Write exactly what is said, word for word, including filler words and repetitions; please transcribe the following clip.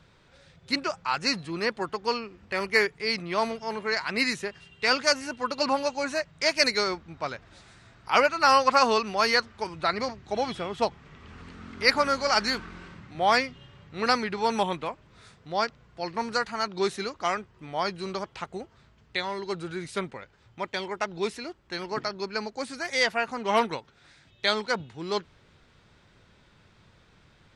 কিন্তু আজি যোনে প্ৰটকল তেওঁলোকে এই নিয়ম অনুসৰি আনি দিছে তেওঁলোকে আজি যে প্ৰটকল ভংগ কৰিছে এই কেনেকৈ পালে আৰু এটা ডাঙৰ কথা হ'ল মই ইয়াত জানিব ক'ব বিচাৰোঁ চাওক এইখন হৈ গ'ল আজি মই মোৰ নাম মৃদুপৱন মহন্ত মই পল্টন বজাৰ থানাত গৈছিলোঁ কাৰণ মই যোনডোখৰত থাকোঁ তেওঁলোকৰ জুডিকশ্যন পৰে মই তেওঁলোকৰ তাত গৈছিলোঁ তেওঁলোকৰ তাত গৈ পেলাই মই কৈছোঁ যে এই এফ আই আৰখন গ্ৰহণ কৰক তেওঁলোকে ভুলত